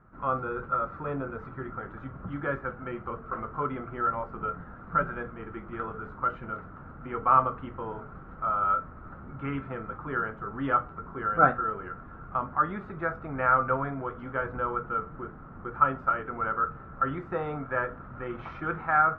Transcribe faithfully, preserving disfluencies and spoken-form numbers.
on the uh, Flynn and the security clearances. You, you guys have made, both from the podium here and also the president made a big deal of this question of the Obama people uh, gave him the clearance or re-upped the clearance right. earlier. Um, are you suggesting now, knowing what you guys know with the with, with hindsight and whatever, are you saying that they should have